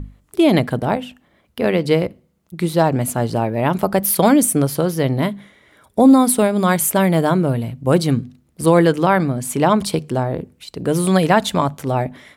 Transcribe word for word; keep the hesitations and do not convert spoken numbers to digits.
diyene kadar görece güzel mesajlar veren fakat sonrasında sözlerine ondan sonra bu narsistler neden böyle? Bacım zorladılar mı? Silah mı çektiler? İşte gazozuna ilaç mı attılar?